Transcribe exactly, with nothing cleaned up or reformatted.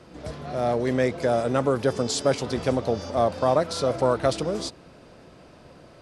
Uh, we make uh, a number of different specialty chemical uh, products uh, for our customers.